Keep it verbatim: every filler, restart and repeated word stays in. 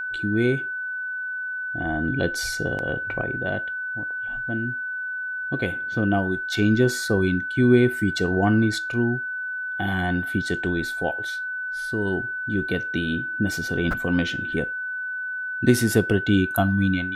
Q A, and let's uh, try that. What will happen? Okay, so now it changes. So in Q A, feature one is true and feature two is false. So you get the necessary information here. This is a pretty convenient